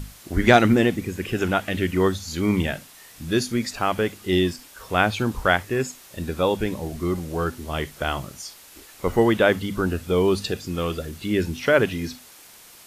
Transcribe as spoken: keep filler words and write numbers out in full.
We've got a minute because the kids have not entered your Zoom yet. This week's topic is classroom practice and developing a good work-life balance. Before we dive deeper into those tips and those ideas and strategies,